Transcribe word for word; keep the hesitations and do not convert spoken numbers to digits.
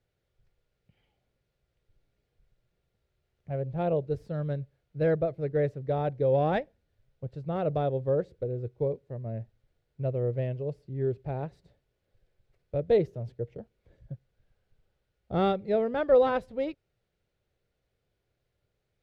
I've entitled this sermon, "There But for the Grace of God Go I," which is not a Bible verse, but is a quote from a, another evangelist years past, but based on Scripture. um, you'll remember last week